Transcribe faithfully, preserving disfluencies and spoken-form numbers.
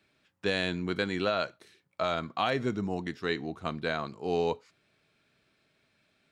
then with any luck, um, either the mortgage rate will come down or